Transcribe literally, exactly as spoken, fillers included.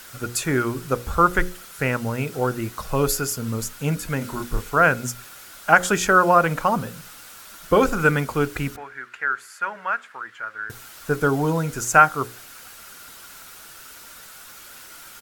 The two, the perfect family or the closest and most intimate group of friends, actually share a lot in common. Both of them include people who care so much for each other that they're willing to sacrifice